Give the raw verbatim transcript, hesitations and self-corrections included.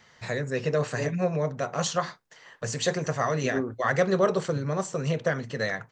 حاجات زي كده وافهمهم وابدا اشرح، بس بشكل تفاعلي يعني. مم. وعجبني برضو في المنصه ان هي بتعمل كده يعني.